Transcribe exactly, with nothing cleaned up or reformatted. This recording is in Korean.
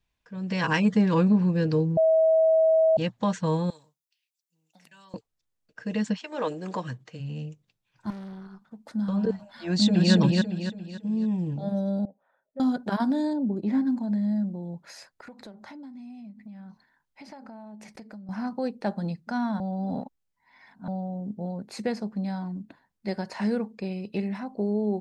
그런데 아이들 얼굴 보면 너무 예뻐서 그런 그래서 힘을 얻는 것 같아. 아 너는 그렇구나. 요즘 음 일은 어떻게 음. 어 나 나는 뭐 일하는 거는 뭐 그럭저럭 할 만해. 그냥 회사가 재택근무하고 있다 보니까 어 어 뭐 집에서 그냥 내가 자유롭게 일을 하고